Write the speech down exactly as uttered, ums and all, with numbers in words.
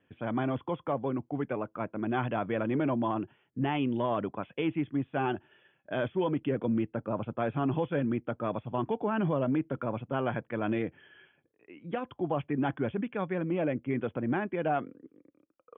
Ja mä en olisi koskaan voinut kuvitellakaan, että me nähdään vielä nimenomaan näin laadukas. Ei siis missään äh, Suomi-kiekon mittakaavassa tai San Joseen mittakaavassa, vaan koko N H L:n mittakaavassa tällä hetkellä niin jatkuvasti näkyy. Se, mikä on vielä mielenkiintoista, niin mä en tiedä,